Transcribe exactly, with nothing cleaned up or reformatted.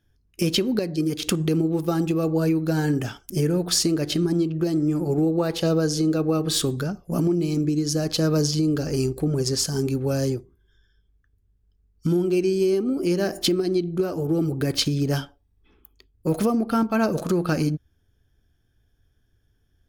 Ekibuga Jinja kitudde mu buvanjuba bwa Uganda era okusinga kimanyiddwa nnyo olw'obwakyabazinga bwa Busoga wamu n'embiri za kyabazinga enkumu ezisangibwayo. Mu ngeri y'emu era kimanyiddwa olw'omugakiira. Okuva mu Kampala okutuuka e